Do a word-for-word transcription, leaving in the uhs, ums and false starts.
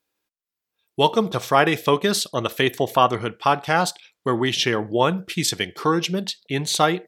Welcome to Friday Focus on the Faithful Fatherhood podcast, where we share one piece of encouragement, insight,